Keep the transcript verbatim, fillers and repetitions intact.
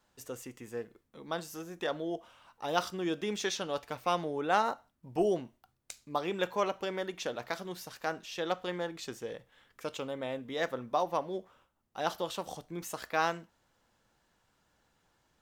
מנצ'סטר סיטי זה, מנצ'סטר סיטי אמרו, אנחנו יודעים שיש לנו התקפה מעולה, בום, מראים לכל הפרמייר ליג שלקחנו שחקן של הפרמייר ליג, שזה קצת שונה מה-אן בי איי, אבל הם באו ואמרו, אנחנו עכשיו חותמים שחקן